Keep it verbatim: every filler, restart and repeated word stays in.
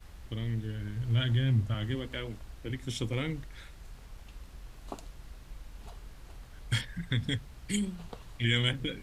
شطرنج. لا جامد، عاجبك قوي. انت ليك في الشطرنج. هي محتاجة